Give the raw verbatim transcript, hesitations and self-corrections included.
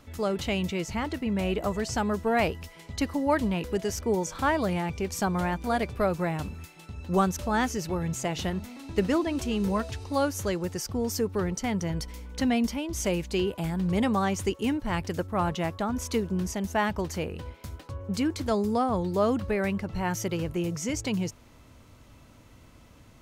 Flow changes had to be made over summer break to coordinate with the school's highly active summer athletic program. Once classes were in session, the building team worked closely with the school superintendent to maintain safety and minimize the impact of the project on students and faculty. Due to the low load-bearing capacity of the existing